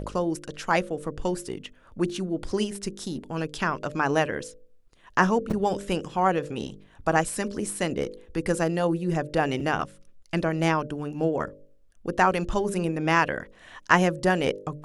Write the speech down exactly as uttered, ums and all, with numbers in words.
enclosed a trifle for postage, which you will please to keep on account of my letters. I hope you won't think hard of me, but I simply send it because I know you have done enough and are now doing more. Without imposing in the matter, I have done it